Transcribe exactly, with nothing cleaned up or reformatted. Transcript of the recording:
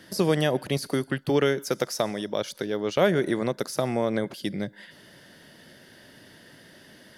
Показування української культури – це так само є бачите, я вважаю, і воно так само необхідне.